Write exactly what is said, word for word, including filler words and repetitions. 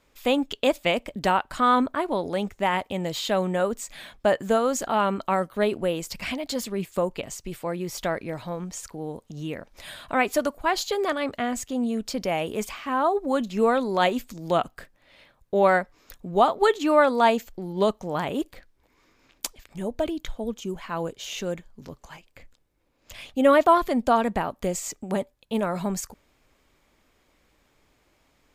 thinkific dot com. I will link that in the show notes, but those um, are great ways to kind of just refocus before you start your homeschool year. All right, so the question that I'm asking you today is, how would your life look? Or what would your life look like if nobody told you how it should look like? You know, I've often thought about this when in our homeschool